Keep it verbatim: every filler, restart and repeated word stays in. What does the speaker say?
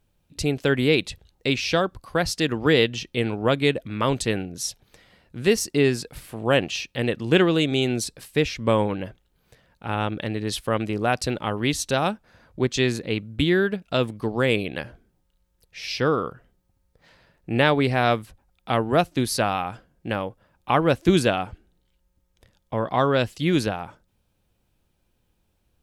eighteen thirty-eight, a sharp-crested ridge in rugged mountains. This is French, and it literally means fishbone. Um, and it is from the Latin arista, which is a beard of grain. Sure. Now we have Arethusa. No, Arethusa. Or Arethusa.